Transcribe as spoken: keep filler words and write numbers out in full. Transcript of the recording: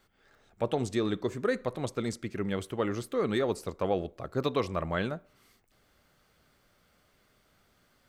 Потом сделали кофе-брейк, потом остальные спикеры у меня выступали уже стоя, но я вот стартовал вот так. Это тоже нормально.